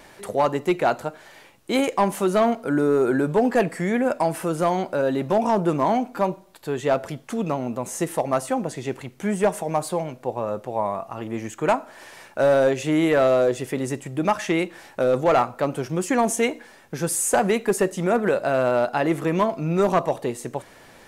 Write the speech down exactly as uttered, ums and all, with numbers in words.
trois D T quatre. Et en faisant le, le bon calcul, en faisant euh, les bons rendements, quand j'ai appris tout dans, dans ces formations, parce que j'ai pris plusieurs formations pour, pour arriver jusque-là, euh, j'ai euh, fait les études de marché, euh, voilà, quand je me suis lancé, je savais que cet immeuble euh, allait vraiment me rapporter. C'est pour...